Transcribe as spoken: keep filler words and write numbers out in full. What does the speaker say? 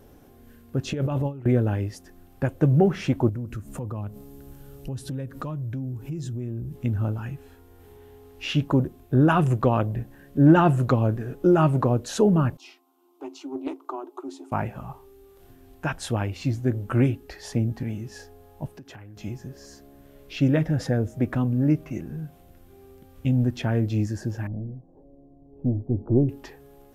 But she above all realized that the most she could do to, for God was to let God do His will in her life. She could love God, love God, love God so much that she would let God crucify her. That's why she's the great Saint Therese of the child Jesus. She let herself become little in the child Jesus' hand. She's the great